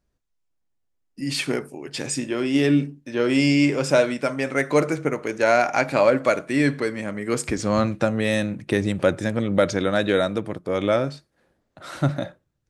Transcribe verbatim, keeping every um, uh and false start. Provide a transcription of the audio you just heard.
Hijo de pucha, sí, yo vi el, yo vi, o sea, vi también recortes, pero pues ya acabó el partido y pues mis amigos que son también, que simpatizan con el Barcelona llorando por todos lados.